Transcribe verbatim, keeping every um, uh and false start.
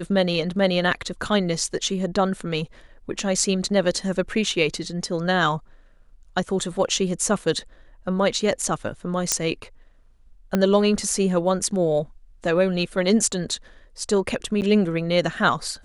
of many and many an act of kindness that she had done for me, which I seemed never to have appreciated until now. I thought of what she had suffered, and might yet suffer for my sake, and the longing to see her once more, though only for an instant, still kept me lingering near the house,